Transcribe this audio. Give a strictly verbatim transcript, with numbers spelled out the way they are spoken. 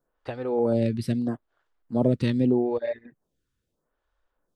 تعمله آه، بسمنة، مرة تعمله